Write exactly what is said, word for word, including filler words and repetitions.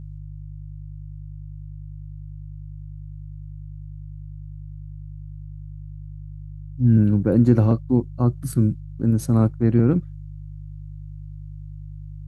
Hmm, bence de haklı, haklısın. Ben de sana hak veriyorum.